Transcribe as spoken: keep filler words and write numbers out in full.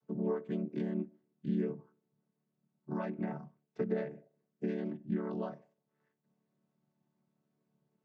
working in you right now, today, in your life.